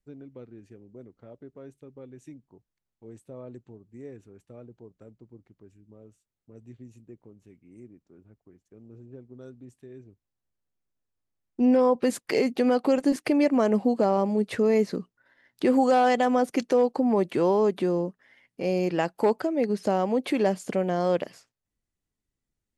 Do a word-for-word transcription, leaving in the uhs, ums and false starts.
en el barrio decíamos, bueno, cada pepa de estas vale cinco o esta vale por diez o esta vale por tanto, porque pues es más, más difícil de conseguir y toda esa cuestión. No sé si alguna vez viste eso. No, pues que yo me acuerdo es que mi hermano jugaba mucho eso. Yo jugaba era más que todo como yo, yo, eh, la coca me gustaba mucho y las tronadoras.